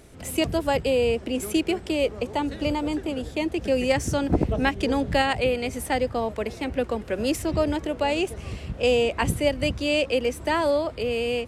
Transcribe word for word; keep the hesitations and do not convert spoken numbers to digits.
Ciertos eh, principios que están plenamente vigentes, que hoy día son más que nunca eh, necesarios, como por ejemplo el compromiso con nuestro país, eh, hacer de que el Estado eh,